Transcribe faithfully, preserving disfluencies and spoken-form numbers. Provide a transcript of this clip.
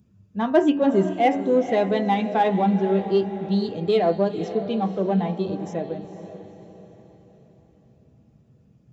Number sequence is S two seven nine five one zero eight B and date of birth is fifteen October nineteen eighty-seven.